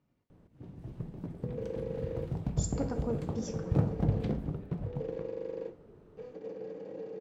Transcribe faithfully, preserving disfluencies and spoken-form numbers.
Что такое писька?